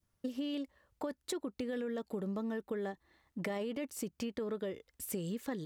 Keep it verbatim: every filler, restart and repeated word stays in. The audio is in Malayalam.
ഡൽഹിയിൽ കൊച്ചുകുട്ടികളുള്ള കുടുംബങ്ങൾക്കുള്ള ഗൈഡഡ് സിറ്റി ടൂറുകൾ സേഫ് അല്ല.